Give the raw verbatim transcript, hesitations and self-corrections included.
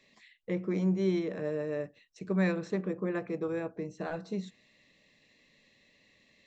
E quindi, eh, siccome ero sempre quella che doveva pensarci